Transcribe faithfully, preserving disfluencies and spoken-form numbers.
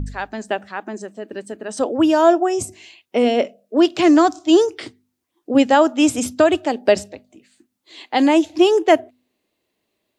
happens, that happens, et cetera, et cetera. So we always, uh, we cannot think without this historical perspective. And I think that